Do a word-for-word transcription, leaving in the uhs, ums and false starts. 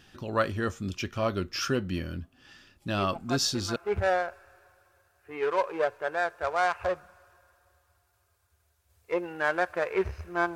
Right here from the Chicago Tribune. Now, this is في رؤية ثلاثة واحد إن لك اسما